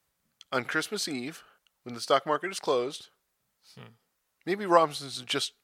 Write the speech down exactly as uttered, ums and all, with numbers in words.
on Christmas Eve, when the stock market is closed, hmm. maybe Robinsons is just